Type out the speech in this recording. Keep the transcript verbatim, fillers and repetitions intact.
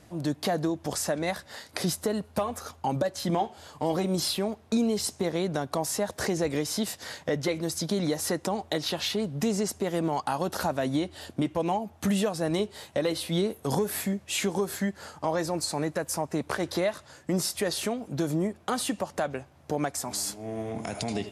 de cadeau pour sa mère, Christelle, peintre en bâtiment, en rémission inespérée d'un cancer très agressif. Diagnostiquée il y a sept ans, elle cherchait désespérément à retravailler, mais pendant plusieurs années, elle a essuyé refus sur refus en raison de son état de santé précaire, une situation devenue insupportable pour Maxence. Oh, attendez.